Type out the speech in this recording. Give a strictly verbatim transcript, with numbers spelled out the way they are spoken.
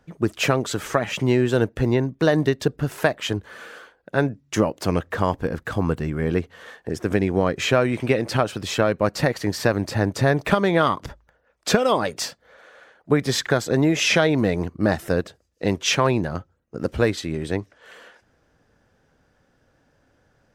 with chunks of fresh news and opinion blended to perfection and dropped on a carpet of comedy, really. It's the Vinnie White Show. You can get in touch with the show by texting seven ten ten. Coming up tonight, we discuss a new shaming method in China that the police are using.